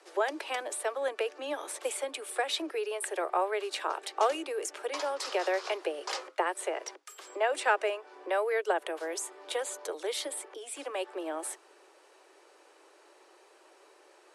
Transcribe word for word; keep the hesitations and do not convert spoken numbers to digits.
One Pan Assemble and Bake Meals. They send you fresh ingredients that are already chopped. All you do is put it all together and bake. That's it. No chopping, no weird leftovers. Just delicious, easy-to-make meals.